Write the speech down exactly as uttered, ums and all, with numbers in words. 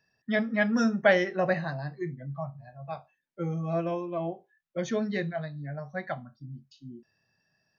งั้นงั้นมึงไปเราไปหาร้านอื่นกันก่อนนะแล้วแบบเออเราเราเราช่วงเย็นอะไรเงี้ยเราค่อยกลับมากินอีกที